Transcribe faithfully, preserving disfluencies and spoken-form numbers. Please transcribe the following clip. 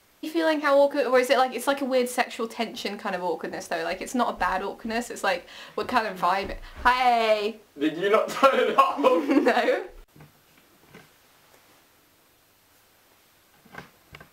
You feeling how awkward, or is it like, it's like a weird sexual tension kind of awkwardness though, like it's not a bad awkwardness, it's like, what kind of vibe? Hey! Did you not turn it off? No.